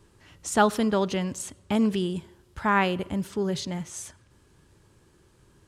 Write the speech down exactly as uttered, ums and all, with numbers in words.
self-indulgence, envy, pride, and foolishness.